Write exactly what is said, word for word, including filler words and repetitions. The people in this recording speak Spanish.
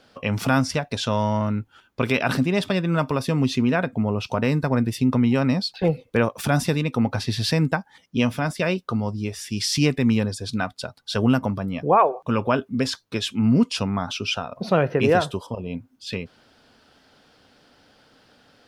en Francia, que son... Porque Argentina y España tienen una población muy similar, como los cuarenta, cuarenta y cinco millones, sí. Pero Francia tiene como casi sesenta, y en Francia hay como diecisiete millones de Snapchat, según la compañía. Wow. Con lo cual ves que es mucho más usado. Es una bestialidad. Y dices tú, jolín, sí.